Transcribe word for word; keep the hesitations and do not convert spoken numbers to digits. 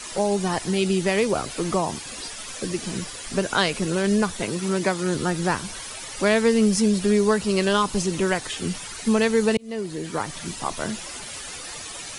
All that may be very well for goblins, said the king, but I can learn nothing from a government like that, where everything seems to be working in an opposite direction from what everybody knows is right and proper.